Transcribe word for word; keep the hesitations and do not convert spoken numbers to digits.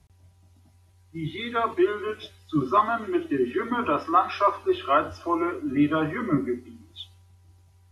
Die Jeder bildet zusammen mit der Jümme das landschaftlich reizvolle Leder-Jümme-Gebiet.